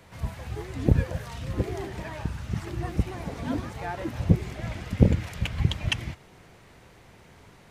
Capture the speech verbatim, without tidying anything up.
Got it.